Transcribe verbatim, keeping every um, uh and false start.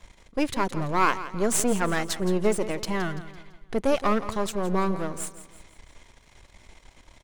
We've taught them a lot, and you'll see how much when you visit their town, but they aren't cultural mongrels.